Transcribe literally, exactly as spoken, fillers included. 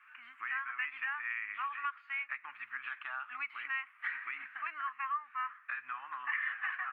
Oui, bah oui, c'était... Georges Marchais. Avec mon petit pull jacquard. Louis de Funès. Oui. Vous pouvez nous en faire un ou pas? euh, Non, non, déjà...